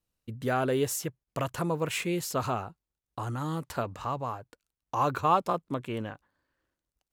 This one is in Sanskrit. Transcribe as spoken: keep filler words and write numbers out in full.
विद्यालयस्य प्रथमवर्षे सः अनाथभावात् आघातात्मकेन